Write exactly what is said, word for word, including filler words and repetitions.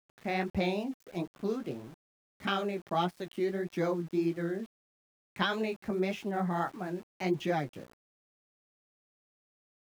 campaigns, including County Prosecutor Joe Deters, County Commissioner Hartman, and judges.